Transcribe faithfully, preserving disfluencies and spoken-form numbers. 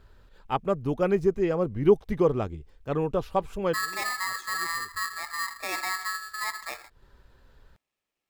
আপনার দোকানে যেতে আমার বিরক্তিকর লাগে, কারণ ওটা সবসময়